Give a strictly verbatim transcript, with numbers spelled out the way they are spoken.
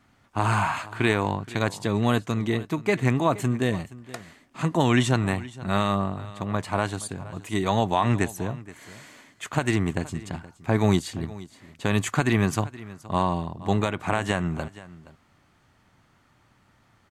아, 그래요. 제가 진짜 응원했던 게 또 꽤 된 것 같은데 한 건 올리셨네. 어, 정말 잘하셨어요. 어떻게 영업 왕 됐어요? 축하드립니다, 진짜. 팔공이칠님. 저희는 축하드리면서 어, 뭔가를 바라지 않는다.